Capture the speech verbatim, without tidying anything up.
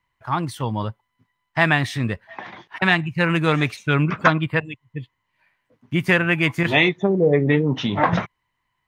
Hangisi olmalı? Hemen şimdi. Hemen gitarını görmek istiyorum. Lütfen gitarını getir. Gitarını getir. Neyi söyleyebilirim ki?